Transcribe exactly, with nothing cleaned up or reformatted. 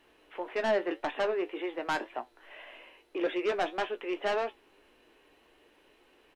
Funciona desde el pasado dieciséis de marzo y los idiomas más utilizados